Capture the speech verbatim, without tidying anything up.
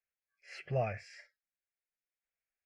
Splice.